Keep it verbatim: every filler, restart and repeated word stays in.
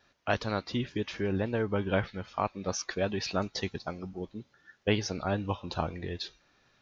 Alternativ wird für länderübergreifende Fahrten das Quer-durchs-Land-Ticket angeboten, welches an allen Wochentagen gilt.